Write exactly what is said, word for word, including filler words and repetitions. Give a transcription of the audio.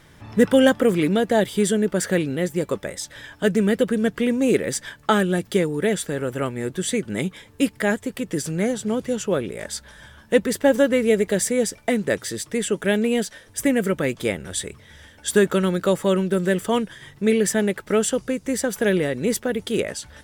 Με πολλά προβλήματα αρχίζουν οι πασχαλινές διακοπές. Αντιμέτωποι με πλημμύρες αλλά και ουρές στο αεροδρόμιο του Σίδνεϊ, οι κάτοικοι της Νέας Νότιας Ουαλίας. Επισπεύδονται οι διαδικασίες ένταξης της Ουκρανίας στην Ευρωπαϊκή Ένωση. Στο Οικονομικό Φόρουμ των Δελφών μίλησαν εκπρόσωποι της Αυστραλιανής παροικίας.